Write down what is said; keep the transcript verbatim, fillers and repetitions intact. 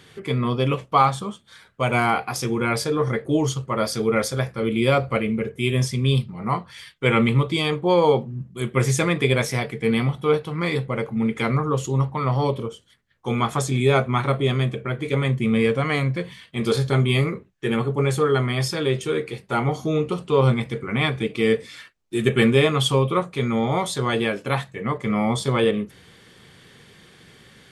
que no dé los pasos para asegurarse los recursos, para asegurarse la estabilidad, para invertir en sí mismo, ¿no? Pero al mismo tiempo, eh, precisamente gracias a que tenemos todos estos medios para comunicarnos los unos con los otros con más facilidad, más rápidamente, prácticamente inmediatamente, entonces también tenemos que poner sobre la mesa el hecho de que estamos juntos todos en este planeta y que eh, depende de nosotros que no se vaya al traste, ¿no? Que no se vaya al